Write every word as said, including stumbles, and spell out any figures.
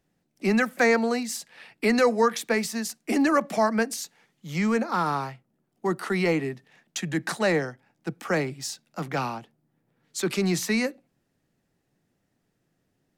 in their families, in their workspaces, in their apartments. You and I were created to declare the praise of God. So can you see it?